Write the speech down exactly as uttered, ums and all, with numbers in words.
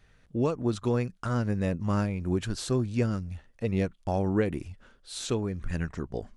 What was going on in that mind which was so young and yet already so impenetrable?